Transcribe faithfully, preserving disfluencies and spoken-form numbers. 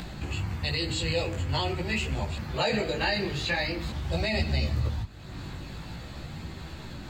and N C Os, non-commissioned officers. Later, the name was changed to Minutemen.